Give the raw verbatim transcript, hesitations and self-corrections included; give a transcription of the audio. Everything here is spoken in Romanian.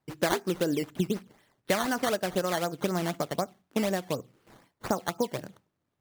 spectacolul să-l deschizi, cea mai nasoală caserolă avea cu cel mai nasoal capac, pune-le acolo. Sau acoperă.